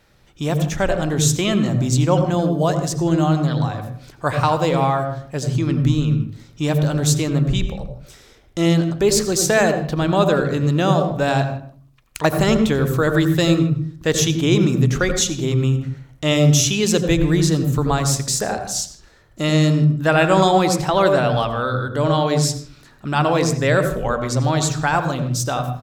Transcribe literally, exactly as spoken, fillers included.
You have to try to understand them because you don't know what is going on in their life or how they are as a human being. You have to understand them people. And I basically said to my mother in the note that I thanked her for everything that she gave me, the traits she gave me, and she is a big reason for my success. And that I don't always tell her that I love her, or don't always, I'm not always there for her because I'm always traveling and stuff.